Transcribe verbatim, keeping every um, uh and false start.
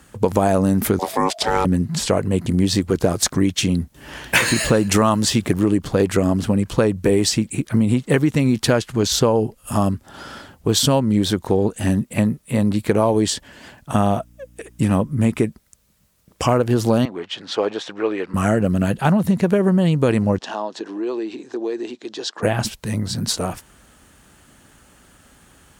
a violin for the first time and start making music without screeching. If he played drums, he could really play drums. When he played bass, he, he I mean, he, everything he touched was so um, was so musical, and and and he could always, uh, you know, make it part of his language. And so I just really admired him. And I, I don't think I've ever met anybody more talented, really, the way that he could just grasp things and stuff.